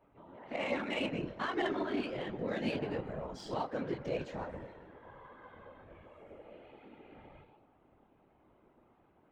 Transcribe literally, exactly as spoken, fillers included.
Hey, I'm Amy. I'm Emily, and we're the Indigo Girls. Welcome to Day Travel.